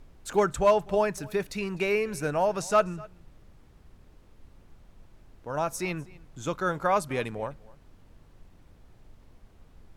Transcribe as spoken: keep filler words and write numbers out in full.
Scored twelve points in fifteen games, then all of a sudden, we're not seeing Zucker and Crosby anymore.